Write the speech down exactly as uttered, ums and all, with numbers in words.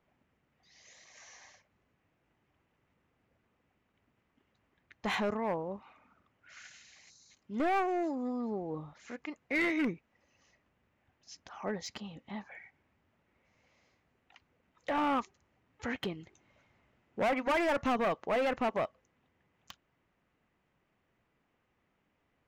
The hell? No! Freaking A! It's the hardest game ever. Oh, freaking! Why? Why do you gotta pop up? Why do you gotta pop up?